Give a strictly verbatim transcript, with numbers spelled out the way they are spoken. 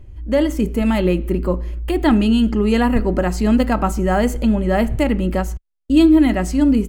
del sistema eléctrico, que también incluye la recuperación de capacidades en unidades térmicas y en generación